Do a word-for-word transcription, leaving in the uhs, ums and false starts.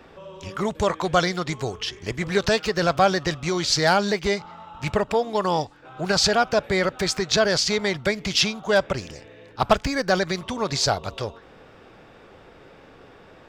Il gruppo arcobaleno di voci, le biblioteche della Valle del Biois e Alleghe vi propongono una serata per festeggiare assieme il venticinque aprile, a partire dalle ventuno di sabato.